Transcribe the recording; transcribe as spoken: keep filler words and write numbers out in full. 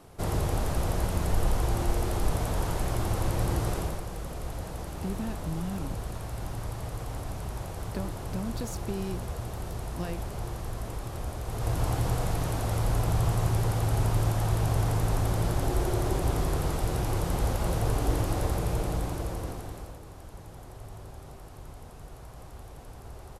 Be that model. Don't don't just be like